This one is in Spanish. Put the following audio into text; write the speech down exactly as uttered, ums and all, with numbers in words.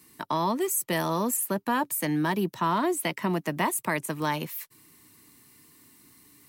All the spills, slip-ups, and muddy paws that come with the best parts of life.